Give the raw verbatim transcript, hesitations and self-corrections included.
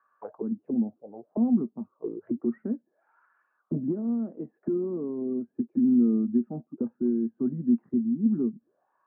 la coalition dans son ensemble, par euh, ricochet, ou bien est-ce que euh, c'est une défense tout à fait solide et crédible